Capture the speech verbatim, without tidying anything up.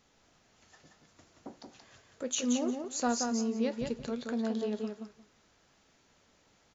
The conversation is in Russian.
почему сасные ветки только налево?